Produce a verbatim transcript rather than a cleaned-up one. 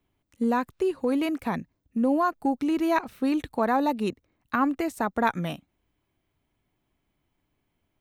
ᱞᱟᱹᱠᱛᱤ ᱦᱳᱭ ᱞᱮᱱᱠᱷᱟᱱ, ᱱᱚᱣᱟ ᱠᱩᱠᱞᱤ ᱨᱮᱭᱟᱜ ᱯᱷᱤᱞᱰ ᱠᱚᱨᱟᱣ ᱞᱟᱹᱜᱤᱫ ᱟᱢᱛᱮ ᱥᱟᱯᱲᱟᱜ ᱢᱮ ᱾